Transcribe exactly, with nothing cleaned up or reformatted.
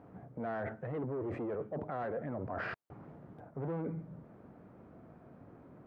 naar een heleboel rivieren op aarde en op Mars. We doen